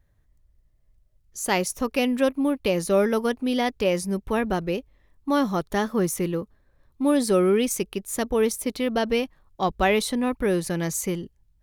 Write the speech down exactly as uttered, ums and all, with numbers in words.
স্বাস্থ্য কেন্দ্ৰত মোৰ তেজৰ লগত মিলা তেজ নোপোৱাৰ বাবে মই হতাশ হৈছিলো। মোৰ জৰুৰী চিকিৎসা পৰিস্থিতিৰ বাবে অপাৰেশ্যনৰ প্ৰয়োজন আছিল।